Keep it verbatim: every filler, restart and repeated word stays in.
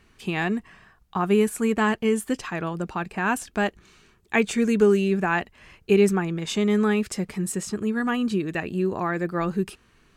can. Obviously, that is the title of the podcast, but I truly believe that it is my mission in life to consistently remind you that you are the girl who can.